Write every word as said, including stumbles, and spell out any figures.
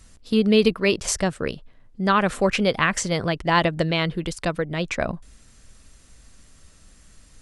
He had made a great discovery, not a fortunate accident like that of the man who discovered nitro.